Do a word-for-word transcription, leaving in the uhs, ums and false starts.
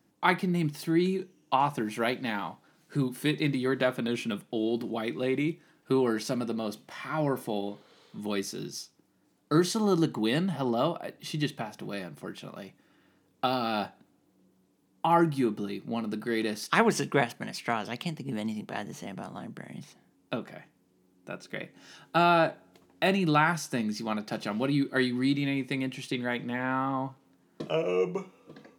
I can name three authors right now who fit into your definition of old white lady, who are some of the most powerful voices. Ursula Le Guin, hello? She just passed away, unfortunately. Uh, arguably one of the greatest... I was grasping at straws. I can't think of anything bad to say about libraries. Okay. That's great. Uh, any last things you want to touch on? What are you... Are you reading anything interesting right now? Um...